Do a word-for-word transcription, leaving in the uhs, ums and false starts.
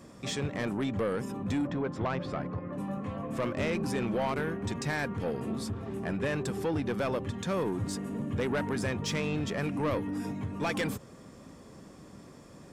and rebirth due to its life cycle. From eggs in water to tadpoles, and then to fully developed toads, they represent change and growth. Like in